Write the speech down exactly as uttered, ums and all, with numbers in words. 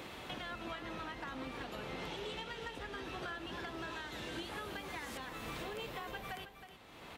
Nakakuha ng mga tamang sagot. Hindi naman masamang gumamit ng mga wikang banyaga, ngunit dapat pa rin